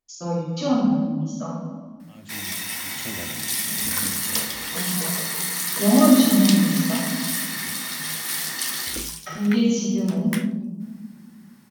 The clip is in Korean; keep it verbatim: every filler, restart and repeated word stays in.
너 유치원 있어? 아, 저 유치원 다녀요. 어, 영어 유치원 있어? 그게 지금